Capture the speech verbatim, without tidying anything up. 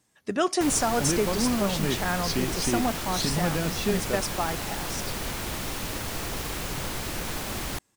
The built-in solid-state distortion channel gives a somewhat harsh sound and is best bypassed.